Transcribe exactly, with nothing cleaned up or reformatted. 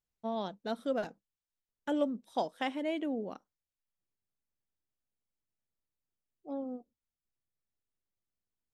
ทอดแล้วคือแบบอารมณ์ขอแค่ให้ได้ดูอ่ะเออ